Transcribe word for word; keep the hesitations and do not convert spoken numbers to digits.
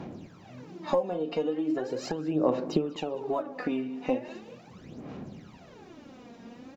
How many calories does a serving of Teochew Huat Kueh have?